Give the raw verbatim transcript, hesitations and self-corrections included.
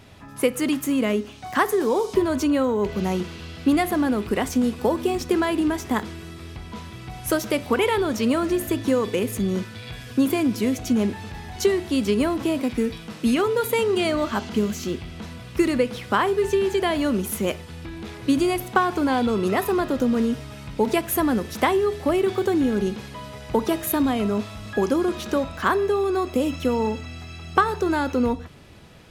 設立以来数多くの事業を行い、皆様の暮らしに貢献してまいりました。そしてこれらの事業実績をベースににせんじゅうななねん中期事業計画ビヨンド宣言を発表し、来るべき ファイブジー 時代を見据え、ビジネスパートナーの皆様と共にお客様の期待を超えることにより、お客様への驚きと感動の提供をパートナーとの